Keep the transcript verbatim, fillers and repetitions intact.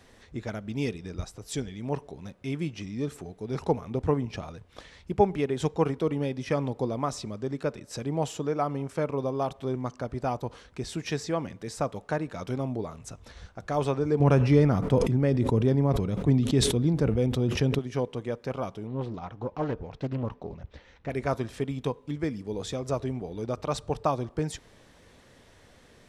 i carabinieri della stazione di Morcone e i vigili del fuoco del comando provinciale. I pompieri e i soccorritori medici hanno con la massima delicatezza rimosso le lame in ferro dall'arto del malcapitato, che successivamente è stato caricato in ambulanza. A causa dell'emorragia in atto, il medico rianimatore ha quindi chiesto l'intervento del centodiciotto, che è atterrato in uno slargo alle porte di Morcone. Caricato il ferito, il velivolo si è alzato in volo ed ha trasportato il pensionato